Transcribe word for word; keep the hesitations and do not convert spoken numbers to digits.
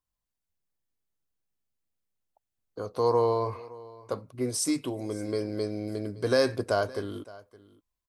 يا ترى. طب جنسيته من من من من البلاد بتاعت ال...